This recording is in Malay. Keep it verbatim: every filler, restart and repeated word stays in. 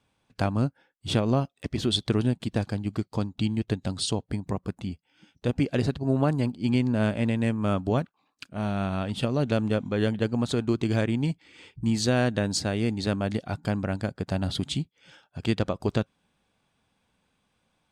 pertama. InsyaAllah episod seterusnya kita akan juga continue tentang swapping property. Tapi ada satu pengumuman yang ingin uh, N N M uh, buat. Uh, InsyaAllah dalam jaga masa dua tiga hari ini, Niza dan saya, Niza Malik, akan berangkat ke Tanah Suci. Uh, kita dapat kota